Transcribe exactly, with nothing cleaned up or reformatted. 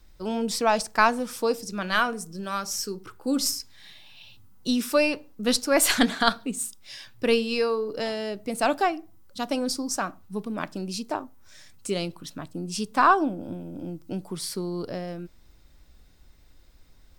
Um dos trabalhos de casa foi fazer uma análise do nosso percurso e foi, bastou essa análise para eu uh, pensar, ok, já tenho uma solução, vou para marketing digital. Tirei um curso de marketing digital, um, um, um curso... Uh,